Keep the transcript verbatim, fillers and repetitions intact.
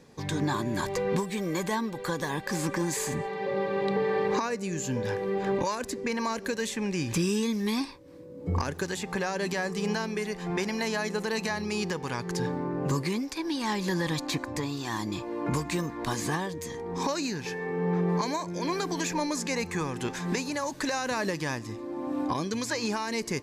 olduğunu anlat. Bugün neden bu kadar kızgınsın? Haydi yüzünden. O artık benim arkadaşım değil. Değil mi? Arkadaşı Clara geldiğinden beri benimle yaylalara gelmeyi de bıraktı. Bugün de mi yaylalara çıktın yani? Bugün pazardı. Hayır. Ama onunla buluşmamız gerekiyordu. Ve yine o Clara ile geldi. Andımıza ihanet etti.